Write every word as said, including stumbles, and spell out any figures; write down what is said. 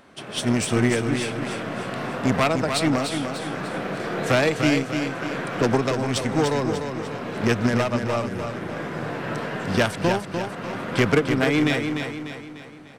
στην ιστορία της, η παράταξή μας θα έχει τον πρωταγωνιστικό ρόλο για την Ελλάδα του αύριο. Γι' αυτό και πρέπει να είναι